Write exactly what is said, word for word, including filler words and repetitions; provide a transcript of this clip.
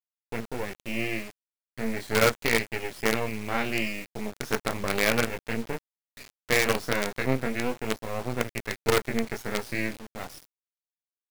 fue como aquí en mi ciudad que, que lo hicieron mal y como que se tambalea de repente. Pero, o sea, tengo entendido que los trabajos de arquitectura tienen que ser así, más